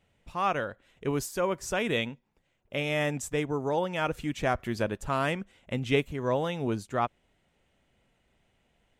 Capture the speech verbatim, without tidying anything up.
Potter. It was so exciting, and they were rolling out a few chapters at a time, and J K Rowling was dropping